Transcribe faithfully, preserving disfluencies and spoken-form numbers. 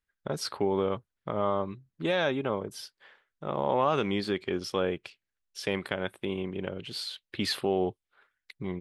That's cool though. Um, yeah, you know, it's a lot of the music is like same kind of theme, you know, just peaceful,